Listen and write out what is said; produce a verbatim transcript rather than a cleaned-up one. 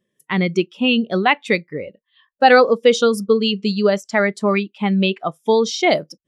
and a decaying electric grid. Federal officials believe the U S territory can make a full shift